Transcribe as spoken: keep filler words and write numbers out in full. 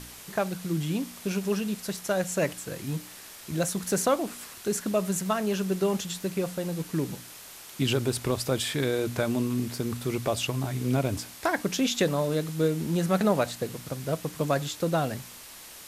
ciekawych ludzi, którzy włożyli w coś całe serce i, i dla sukcesorów to jest chyba wyzwanie, żeby dołączyć do takiego fajnego klubu. I żeby sprostać temu, tym, którzy patrzą na im na ręce. Tak, oczywiście, no jakby nie zmarnować tego, prawda, poprowadzić to dalej.